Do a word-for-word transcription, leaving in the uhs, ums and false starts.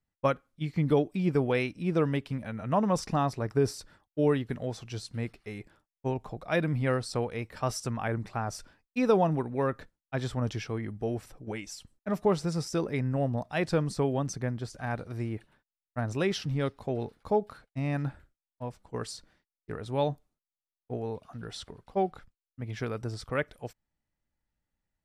but you can go either way, either making an anonymous class like this, or you can also just make a full Coke item here, so a custom item class. Either one would work. I just wanted to show you both ways. And of course, this is still a normal item, so once again, just add the translation here, col Coke, and of course here as well, col underscore Coke, making sure that this is correct. Of